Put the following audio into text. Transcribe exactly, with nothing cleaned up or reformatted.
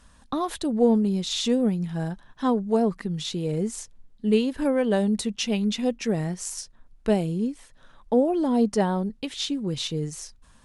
After warmly assuring her how welcome she is, leave her alone to change her dress, bathe, or lie down if she wishes.